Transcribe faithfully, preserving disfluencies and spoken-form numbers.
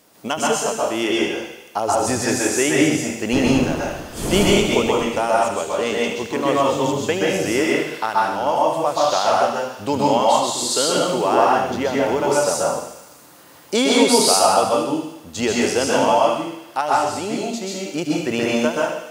Na sexta-feira, às dezesseis e trinta, fiquem conectados com a gente, porque nós vamos benzer a nova fachada do nosso santuário de adoração. E no sábado, dia dezenove, às vinte e trinta,